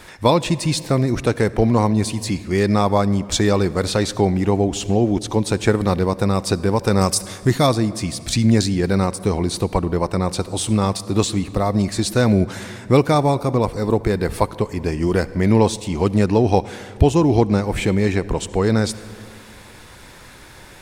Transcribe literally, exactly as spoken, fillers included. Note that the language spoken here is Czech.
Válčící strany už také po mnoha měsících vyjednávání přijaly Versajskou mírovou smlouvu z konce června devatenáct set devatenáct, vycházející z příměří jedenáctého listopadu devatenáct set osmnáct do svých právních systémů. Velká válka byla v Evropě de facto i de jure minulostí hodně dlouho. Pozoruhodné ovšem je, že pro Spojené